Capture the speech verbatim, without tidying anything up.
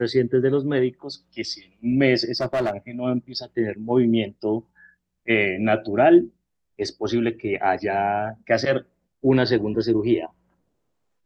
recientes de los médicos, que si en un mes esa falange no empieza a tener movimiento eh, natural, es posible que haya que hacer una segunda cirugía.